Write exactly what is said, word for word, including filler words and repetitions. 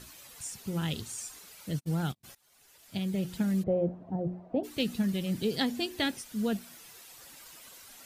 splice as well. And they turned it, I think they turned it in, I think that's what